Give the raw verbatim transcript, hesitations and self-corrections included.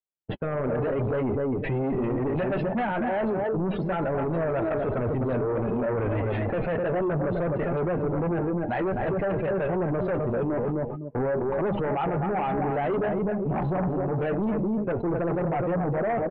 اشتغلوا الاداء الجيد في اللي احنا على الاقل نص ساعه الاولانيه ولا خمسة وثلاثين دقيقه الاولانيه كيف يتغلب مسارتي احنا بس كلنا لعيبه كيف يتغلب مسارتي لانه هو خلاص هو معاه مجموعه من اللعيبه معظمهم مبادئين كل ثلاث اربع ايام مباراه